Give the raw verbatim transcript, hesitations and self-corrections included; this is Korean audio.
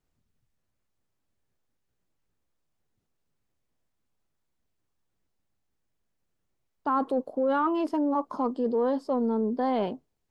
나도 고양이 생각하기도 했었는데,